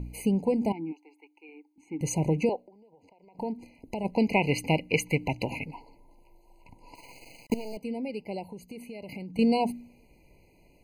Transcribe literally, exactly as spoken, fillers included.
cincuenta años desde que se desarrolló un nuevo fármaco para contrarrestar este patógeno. En Latinoamérica, la justicia argentina